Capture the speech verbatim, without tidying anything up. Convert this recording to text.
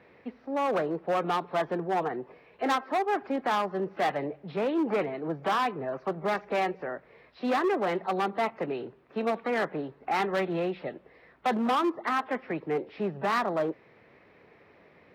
Slowing for a Mount Pleasant woman. In October of two thousand seven, Jane Dinnan was diagnosed with breast cancer. She underwent a lumpectomy, chemotherapy, and radiation. But months after treatment, she's battling